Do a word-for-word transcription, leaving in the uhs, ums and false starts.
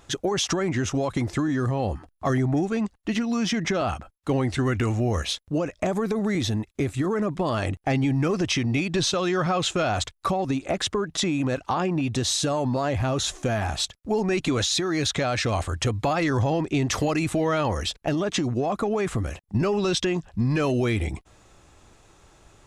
or strangers walking through your home. Are you moving? Did you lose your job? Going through a divorce? Whatever the reason, if you're in a bind and you know that you need to sell your house fast, call the expert team at I Need to Sell My House Fast. We'll make you a serious cash offer to buy your home in twenty-four hours and let you walk away from it. No listing, no waiting.